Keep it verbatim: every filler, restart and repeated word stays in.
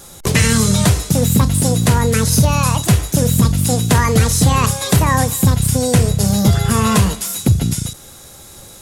Too sexy for my shirt, too sexy for my shirt, so sexy it hurts.